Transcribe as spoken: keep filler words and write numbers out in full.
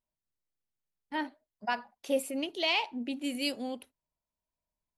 Heh, bak kesinlikle bir diziyi unut